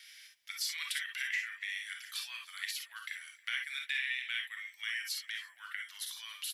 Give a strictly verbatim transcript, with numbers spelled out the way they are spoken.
But someone took a picture of me at the club that I used to work at. Back in the day, back when Lance and me were working at those clubs,